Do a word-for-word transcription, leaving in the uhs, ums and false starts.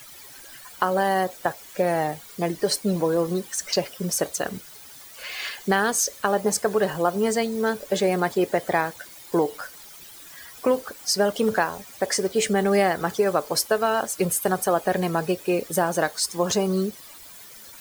ale také nelítostný bojovník s křehkým srdcem. Nás ale dneska bude hlavně zajímat, že je Matěj Petrák kluk. Kluk s velkým K, tak se totiž jmenuje Matějova postava z inscenace Laterny Magiky Zázrak stvoření,